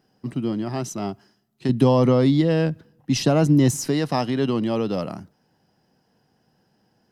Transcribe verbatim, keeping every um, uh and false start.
تو دنیا هستن که دارایی بیشتر از نصفه فقیر دنیا رو دارن.